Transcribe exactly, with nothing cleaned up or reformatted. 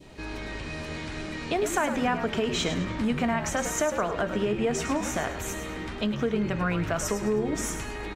Inside the application, you can access several of the A B S rule sets, including the Marine Vessel Rules,